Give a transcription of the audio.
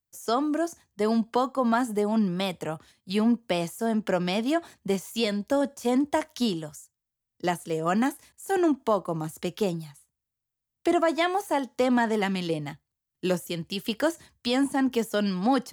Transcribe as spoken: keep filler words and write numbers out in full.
hombros de un poco más de un metro y un peso en promedio de ciento ochenta kilos. Las leonas son un poco más pequeñas. Pero vayamos al tema de la melena. Los científicos piensan que son mucho